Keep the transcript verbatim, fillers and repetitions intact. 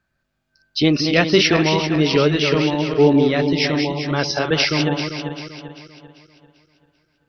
جنسیت شما، نژاد شما، قومیت شما، مذهب شما.